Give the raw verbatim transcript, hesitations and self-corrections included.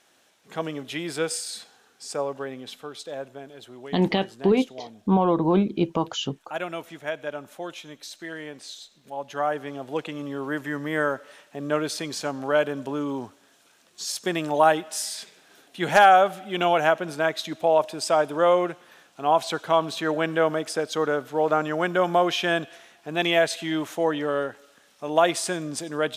coming of Jesus, celebrating his first advent as we wait en cap vuit, molt orgull i poc suc. I don't know if you've had that unfortunate experience while driving of looking in your rearview mirror and noticing some red and blue spinning lights. If you have, you know what happens next. You pull off to the side of the road, an officer comes to your window, makes that sort of roll down your window motion, and then he asks you for your license and registration.